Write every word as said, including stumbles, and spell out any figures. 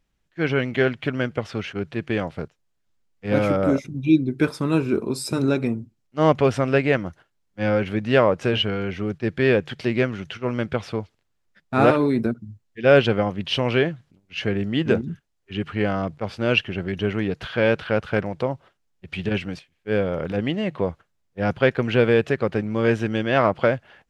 que jungle, que le même perso. Je suis au T P en fait. Et Ah, tu euh, peux changer de personnage au sein de la game. non, pas au sein de la game. Mais euh, je veux dire, tu sais, je joue au T P à toutes les games, je joue toujours le même perso. Et là, Ah oui, d'accord. et là j'avais envie de changer. Donc, je suis allé mid. Oui. Et j'ai pris un personnage que j'avais déjà joué il y a très très très longtemps. Et puis là, je me suis fait euh, laminer, quoi. Et après, comme j'avais été, quand t'as une mauvaise M M R, après,